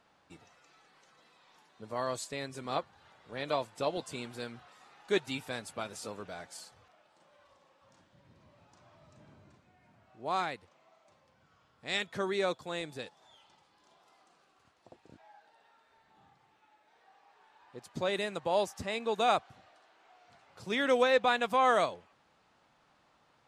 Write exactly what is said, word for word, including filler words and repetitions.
Navarro stands him up. Randolph double teams him. Good defense by the Silverbacks. Wide. And Carrillo claims it. It's played in. The ball's tangled up. Cleared away by Navarro.